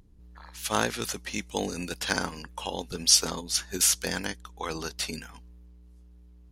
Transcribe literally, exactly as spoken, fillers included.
Five of the people in the town call themselves Hispanic or Latino.